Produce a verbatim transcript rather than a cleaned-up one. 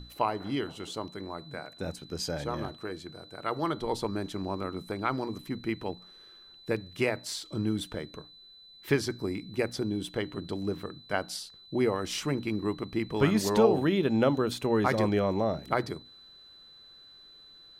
five years or something like that. That's what they say. So yeah. I'm not crazy about that. I wanted to also mention one other thing. I'm one of the few people that gets a newspaper, physically gets a newspaper delivered. That's we are a shrinking group of people. But and you we're still all, read a number of stories on the online. I do.